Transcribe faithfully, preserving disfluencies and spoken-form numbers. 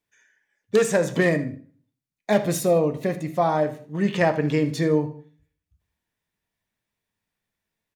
This has been episode fifty-five, recapping game two.